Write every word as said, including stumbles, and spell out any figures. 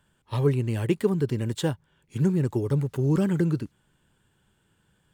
அவள் என்னை அடிக்க வந்ததை நினைச்சா இன்னும் எனக்கு உடம்பு பூரா நடுங்குது.